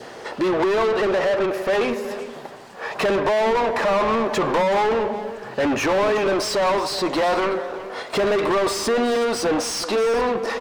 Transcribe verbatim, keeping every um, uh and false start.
be willed into having faith? Can bone come to bone and join themselves together? Can they grow sinews and skin?